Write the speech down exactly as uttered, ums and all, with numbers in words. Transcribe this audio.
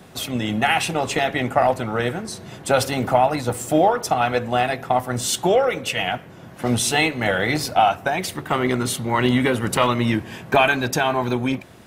From the national champion Carleton Ravens, Justine Cawley is a four-time Atlantic Conference scoring champ from Saint Mary's. Uh, thanks for coming in this morning. You guys were telling me you got into town over the week.